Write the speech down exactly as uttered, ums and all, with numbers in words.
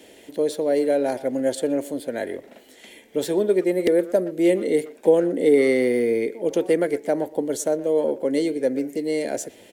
Todo eso va a ir a la remuneración de los funcionarios. Lo segundo que tiene que ver también es con eh, otro tema que estamos conversando con ellos, que también tiene